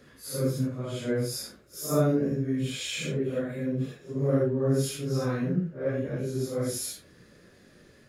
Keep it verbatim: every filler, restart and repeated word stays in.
so it's no apologize. The sun and the beach shall be darkened. The Lord roars from Zion, right? He utters his voice